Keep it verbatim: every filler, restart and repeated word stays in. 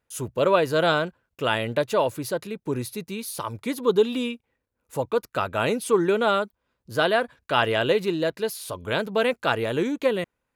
सुपरवायझरान क्लायंटाच्या ऑफिसांतली परिस्थिती सामकीच बदल्ली. फकत कागाळींच सोडल्यो नात, जाल्यार कार्यालय जिल्ल्यांतलें सगळ्यांत बरें कार्यालयूय केलें.